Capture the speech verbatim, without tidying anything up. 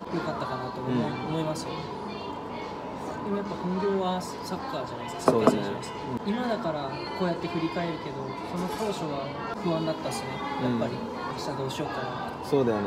かったかなと思いますよ。でもやっぱ本業はサッカーじゃないですか、サッカー選手です。今だからこうやって振り返るけど、その当初は不安だったっすね、やっぱり。明日どうしようかな。そうだよね。